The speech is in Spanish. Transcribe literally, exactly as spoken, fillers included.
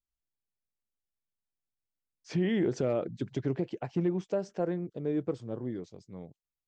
Sí, o sea, yo, yo creo que aquí, ¿a quién le gusta estar en, en medio de personas ruidosas? No.